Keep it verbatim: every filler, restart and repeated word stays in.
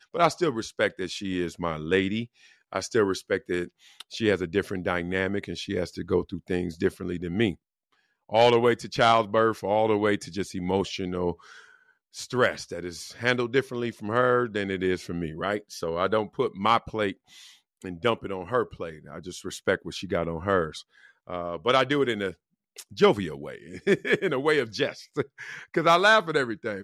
but I still respect that she is my lady. I still respect that she has a different dynamic and she has to go through things differently than me. All the way to childbirth, all the way to just emotional stress that is handled differently from her than it is from me, right? So I don't put my plate and dump it on her plate. I just respect what she got on hers. Uh, but I do it in a jovial way, in a way of jest, because I laugh at everything.